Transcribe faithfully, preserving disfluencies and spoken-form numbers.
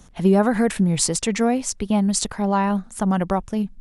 "Have you ever heard from your sister, Joyce?" began Mister Carlyle, somewhat abruptly.